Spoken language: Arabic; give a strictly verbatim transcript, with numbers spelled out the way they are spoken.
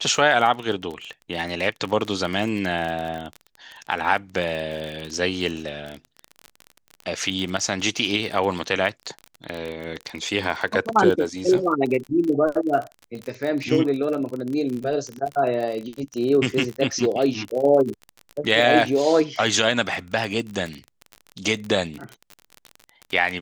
شوية ألعاب غير دول، يعني لعبت برضو زمان آه، ألعاب آه، زي ال آه، في مثلا جي تي ايه أول ما طلعت. آه، كان فيها حاجات طبعا انت لذيذة. بتتكلم على قديم بقى. انت فاهم مم. شغل اللي هو لما كنا بنيجي المدرسه ده يا جي تي اي وكريزي تاكسي واي جي اي. فاكر اي ياه، جي اي؟ اي جي انا بحبها جدا جدا. يعني